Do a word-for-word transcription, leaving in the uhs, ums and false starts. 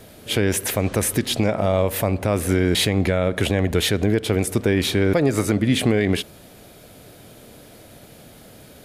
że jest fantastyczne, a fantazy sięga korzeniami do średniowiecza, więc tutaj się fajnie zazębiliśmy i myślę,